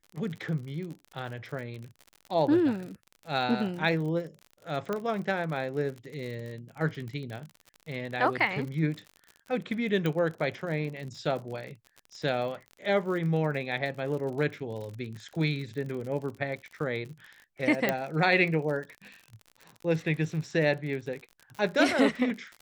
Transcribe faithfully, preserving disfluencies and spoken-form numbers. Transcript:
would commute on a train all the time. Mm. Uh, Mm-hmm. I li- uh, for a long time I lived in Argentina, and I would Okay. commute. I would commute into work by train and subway. So every morning I had my little ritual of being squeezed into an overpacked train and uh, riding to work, listening to some sad music. I've done a few. Tr-